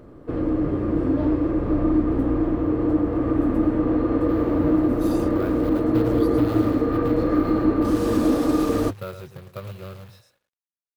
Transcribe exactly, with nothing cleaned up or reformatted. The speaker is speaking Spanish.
setenta millones.